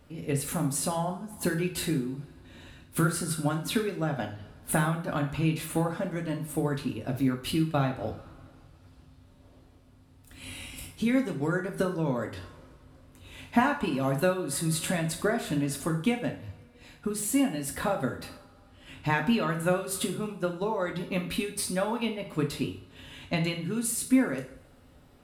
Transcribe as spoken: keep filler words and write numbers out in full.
is from Psalm thirty-two, verses one through eleven, found on page four hundred forty of your Pew Bible. Hear the word of the Lord. Happy are those whose transgression is forgiven, whose sin is covered. Happy are those to whom the Lord imputes no iniquity, and in whose spirit